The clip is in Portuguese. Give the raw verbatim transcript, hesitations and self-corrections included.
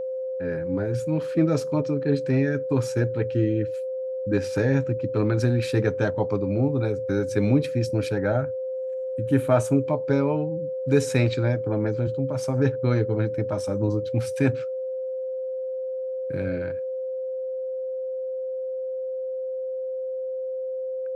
É, mas no fim das contas, o que a gente tem é torcer para que dê certo, que pelo menos ele chegue até a Copa do Mundo, né? Apesar de ser muito difícil não chegar, e que faça um papel decente, né? Pelo menos a gente não passar vergonha, como a gente tem passado nos últimos tempos. É,